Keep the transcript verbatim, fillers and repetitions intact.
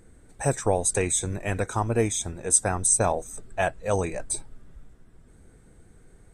Petrol station and accommodation is found south at Elliott.